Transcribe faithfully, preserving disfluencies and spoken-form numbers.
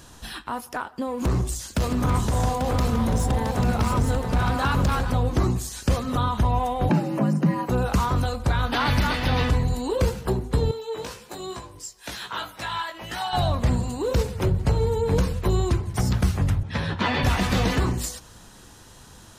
I've got no roots, but my home was never on the ground. I've got no roots, but my home was never on the ground. I've got no roots. I've got no roots. I've got no roots.